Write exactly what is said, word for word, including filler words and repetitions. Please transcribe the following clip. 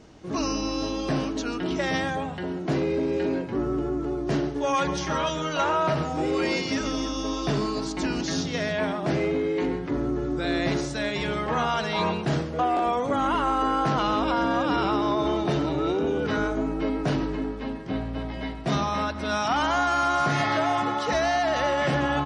Who took care for true love we used to share? They say you're running around, but I don't care.